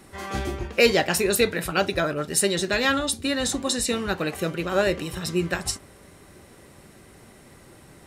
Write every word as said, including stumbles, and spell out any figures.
Ella, que ha sido siempre fanática de los diseños italianos, tiene en su posesión una colección privada de piezas vintage.